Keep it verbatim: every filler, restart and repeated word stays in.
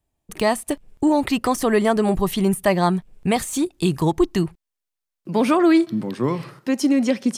podcast ou en cliquant sur le lien de mon profil Instagram. Merci et gros poutou. Bonjour Louis. Bonjour. Peux-tu nous dire qui tu